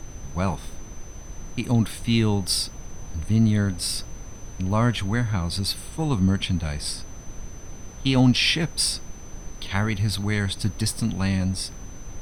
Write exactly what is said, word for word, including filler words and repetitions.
wealth. He owned fields and vineyards and large warehouses full of merchandise. He owned ships, carried his wares to distant lands,